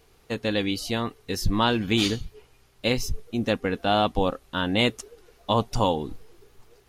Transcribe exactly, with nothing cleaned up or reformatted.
La serie de televisión "Smallville" es interpretada por Annette O'Toole.